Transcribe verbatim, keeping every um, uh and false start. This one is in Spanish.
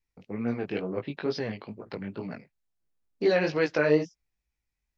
Patrones meteorológicos en el comportamiento humano. Y la respuesta es